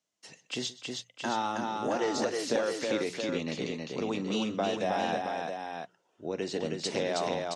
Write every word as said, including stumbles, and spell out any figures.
Just, just, just um, what is what a is therapeutic, therapeutic community? community? What do we mean by that? What does it entail?